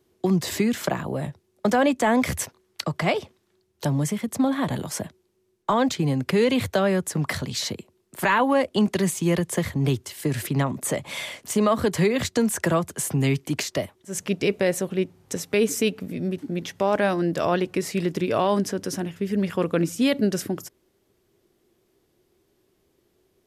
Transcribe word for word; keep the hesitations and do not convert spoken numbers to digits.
und für Frauen. Und da habe ich gedacht, okay, da muss ich jetzt mal herhören. Anscheinend gehöre ich da ja zum Klischee. Frauen interessieren sich nicht für Finanzen. Sie machen höchstens gerade das Nötigste. Es gibt eben so ein bisschen das Basic mit, mit Sparen und Anlegen, Säule drei a und so. Das habe ich wie für mich organisiert und das funktioniert.